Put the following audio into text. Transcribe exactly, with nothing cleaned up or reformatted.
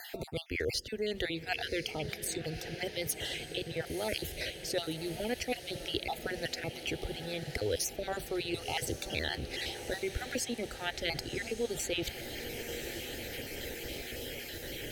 maybe you're a student or you've got other time-consuming commitments in your life. So you want to try to make the effort and the time that you're putting in go as far for you as it can. By repurposing your content, you're able to save